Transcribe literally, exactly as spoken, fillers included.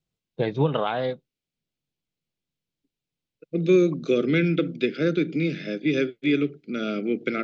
Casual रहा है। अब गवर्नमेंट अब देखा जाए तो इतनी हैवी हैवी ये लोग अ, वो पेना